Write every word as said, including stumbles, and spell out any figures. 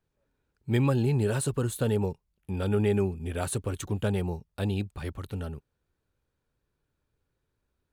మిమ్మల్ని నిరాశపరుస్తానేమో, నన్ను నేను నిరాశపరుచుకుంటానేమో అని భయపడుతున్నాను.